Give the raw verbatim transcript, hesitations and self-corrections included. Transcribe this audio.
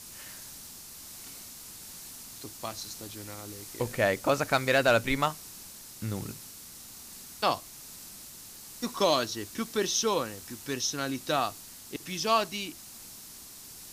Questo passo stagionale che... Ok, cosa cambierà dalla prima? Nulla. No. Più cose, più persone, più personalità, episodi